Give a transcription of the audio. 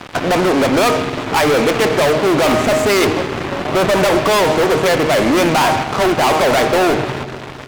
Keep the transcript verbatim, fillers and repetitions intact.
đâm đụng ngập nước, ảnh hưởng đến kết cấu khung gầm sắt xi. Về phần động cơ, số của xe thì phải nguyên bản, không tháo cầu đại tu.